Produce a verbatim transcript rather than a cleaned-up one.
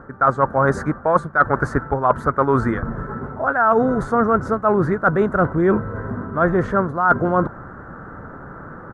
as ocorrências que possam ter acontecido por lá, por Santa Luzia? Olha, o São João de Santa Luzia está bem tranquilo. Nós deixamos lá comando